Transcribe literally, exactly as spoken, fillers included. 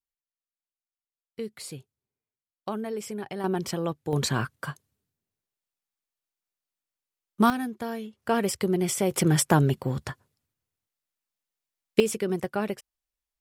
Yksi. Onnellisina elämänsä loppuun saakka. Maanantai kahdeskymmenesseitsemäs tammikuuta. viisikymmentäkahdeksan